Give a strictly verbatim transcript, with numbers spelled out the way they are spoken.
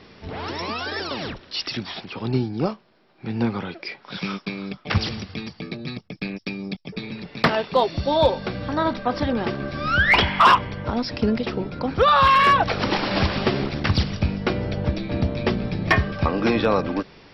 지들이 무슨 연예인이야? 맨날 갈아입게. 알 거 없고 하나라도 빠뜨리면 알아서 기는 게 좋을걸? 당근이잖아. 누구